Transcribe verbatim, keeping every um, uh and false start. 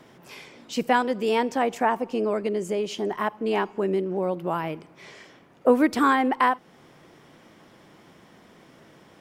She founded the anti-trafficking organization Apniap Women Worldwide. Over time, Ap